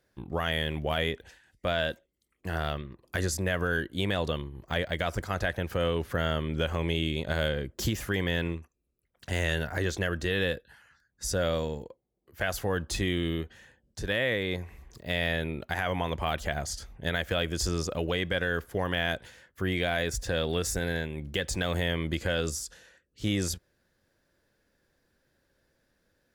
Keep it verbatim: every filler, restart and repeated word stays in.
Ryan White, but um, I just never emailed him. I, I got the contact info from the homie uh, Keith Freeman, and I just never did it. So fast forward to today, and I have him on the podcast, and I feel like this is a way better format for you guys to listen and get to know him, because he's